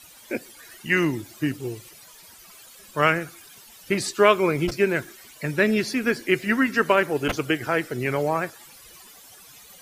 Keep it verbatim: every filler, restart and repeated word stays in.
You people, right? He's struggling. He's getting there. And then you see this. If you read your Bible, there's a big hyphen. You know why?